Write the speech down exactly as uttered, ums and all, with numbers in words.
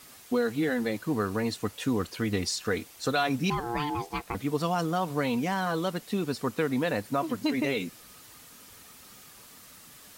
where here in Vancouver, it rains for two or three days straight. So the idea of rain is different. People say, oh, I love rain. Yeah, I love it too if it's for thirty minutes, not for three days.